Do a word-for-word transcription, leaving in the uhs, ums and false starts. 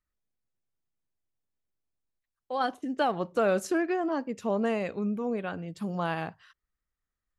와, 진짜 멋져요. 출근하기 전에 운동이라니 정말